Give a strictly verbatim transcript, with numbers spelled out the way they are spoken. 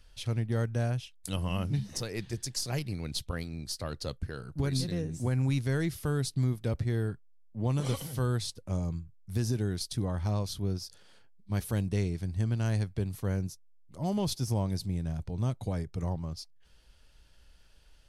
hundred-yard dash. Uh-huh. So it, it's exciting when spring starts up here. When, it is. When we very first moved up here, one of the first um, visitors to our house was my friend Dave, and him and I have been friends almost as long as me and Apple. Not quite, but almost.